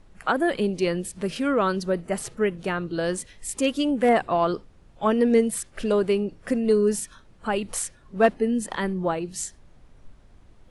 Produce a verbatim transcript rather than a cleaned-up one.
Other Indians, the Hurons, were desperate gamblers, staking their all, ornaments, clothing, canoes, pipes, weapons, and wives.